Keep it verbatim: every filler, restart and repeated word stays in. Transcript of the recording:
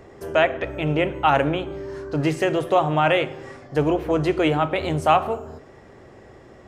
respect Indian army, तो जिससे दोस्तों हमारे जगरू फौजी को यहाँ पे इंसाफ